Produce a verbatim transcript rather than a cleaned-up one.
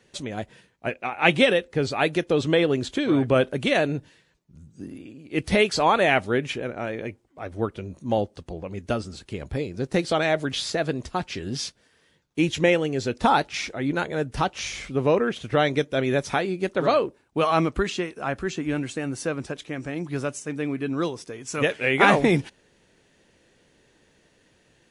me, I, I, I get it because I get those mailings too. Right. But again, it takes on average, and I, I, I've worked in multiple, I mean, dozens of campaigns. It takes on average seven touches. Each mailing is a touch. Are you not going to touch the voters to try and get, I mean, that's how you get their right. vote. Well, I'm appreciate, I appreciate you understand the seven touch campaign because that's the same thing we did in real estate. So yeah, there you go. I mean,